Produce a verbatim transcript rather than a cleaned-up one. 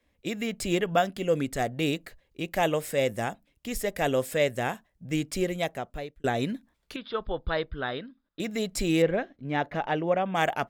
Idhi tir bang' kilomita adek, ikalo fedha. Kisekalo fedha, dhi tir nyaka pipeline. Kichopo pipeline, idhi tir nyaka aluora mar